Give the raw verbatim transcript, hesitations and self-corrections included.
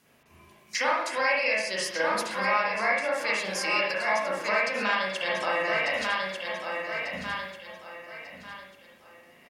Trumped radio systems provide greater efficiency at the cost of greater management overhead.